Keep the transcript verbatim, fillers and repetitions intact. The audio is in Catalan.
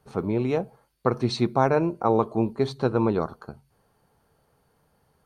família participaren en la conquesta de Mallorca.